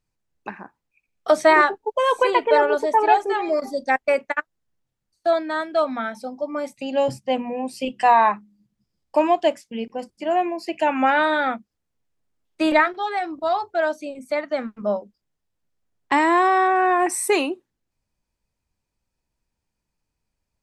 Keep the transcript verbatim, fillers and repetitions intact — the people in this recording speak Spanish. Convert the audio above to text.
Ajá. O sea, ¿No te has dado cuenta sí, que la pero los música estilos de brasileña? música que están sonando más son como estilos de música, ¿cómo te explico? Estilo de música más tirando dembow, pero sin ser dembow. Ah, sí.